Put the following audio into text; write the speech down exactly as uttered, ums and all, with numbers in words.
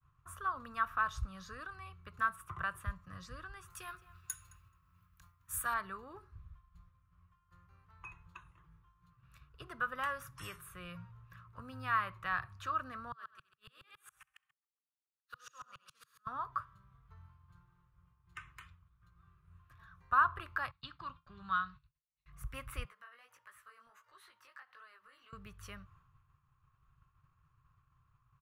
Масло у меня фарш не жирный, пятнадцать процентов жирности. Солю. И добавляю специи. У меня это черный молотый перец, тушеный чеснок, паприка и куркума. Специи добавляйте по своему вкусу, те, которые вы любите.